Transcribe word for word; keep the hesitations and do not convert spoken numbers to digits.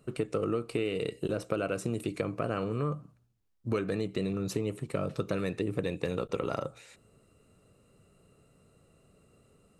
porque todo lo que las palabras significan para uno vuelven y tienen un significado totalmente diferente en el otro lado.